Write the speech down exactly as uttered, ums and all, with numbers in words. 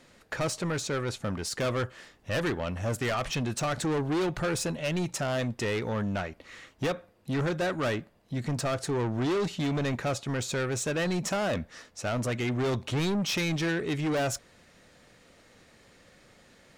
Customer service from Discover. Everyone has the option to talk to a real person anytime, day or night. Yep, you heard that right. You can talk to a real human in customer service at any time. Sounds like a real game changer if you ask.